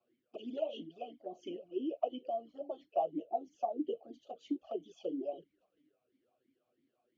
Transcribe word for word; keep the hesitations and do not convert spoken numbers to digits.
D'ailleurs, il vient conserver avec un remarquable ensemble de constructions traditionnelles.